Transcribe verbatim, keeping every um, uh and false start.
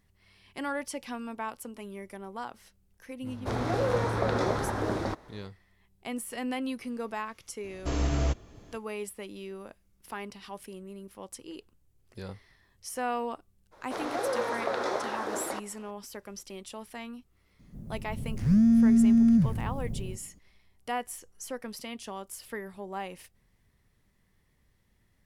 in order to come about something you're going to love, creating a human being. Yeah. And, and then you can go back to the ways that you find healthy and meaningful to eat. Yeah. So I think it's different to have a seasonal, circumstantial thing. Like, I think, for example, people with allergies, that's circumstantial. It's for your whole life.